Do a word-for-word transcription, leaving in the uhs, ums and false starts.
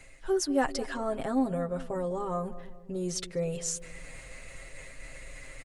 "Suppose we got to calling Eleanor before long," mused Grace.